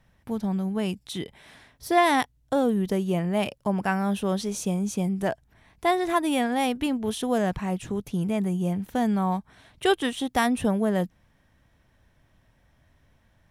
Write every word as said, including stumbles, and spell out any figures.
不同的位置。虽然鳄鱼的眼泪我们刚刚说是咸咸的，但是它的眼泪并不是为了排出体内的盐分哦，就只是单纯为了